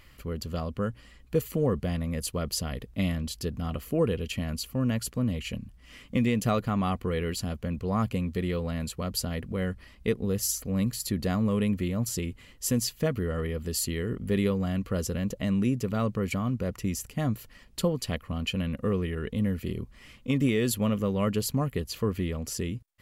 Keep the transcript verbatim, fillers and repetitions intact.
for a developer before banning its website and did not afford it a chance for an explanation. Indian telecom operators have been blocking Videoland's website, where it lists links to downloading V L C, since February of this year. Videoland president and lead developer Jean-Baptiste Kempf told TechCrunch in an earlier interview. India is one of the largest markets for V L C.